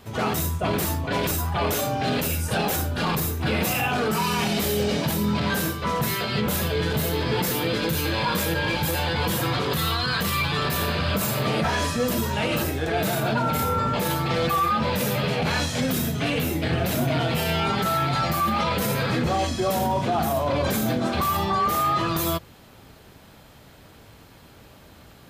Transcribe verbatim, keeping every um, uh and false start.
Just don't wake up, it's a cup, yeah, right. Passion later, passion later. Give up your vows.